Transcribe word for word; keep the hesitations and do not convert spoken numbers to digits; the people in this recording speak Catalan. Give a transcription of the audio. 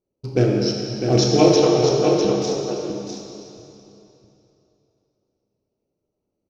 peus, els quals els quals